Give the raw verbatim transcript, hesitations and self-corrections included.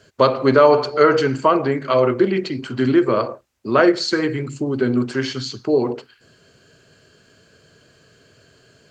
But without urgent funding, our ability to deliver life-saving food and nutrition support